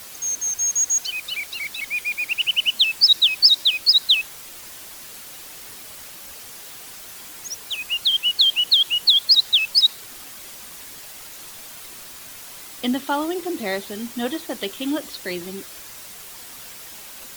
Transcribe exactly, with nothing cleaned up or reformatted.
In the following comparison, notice that the kinglet's phrasing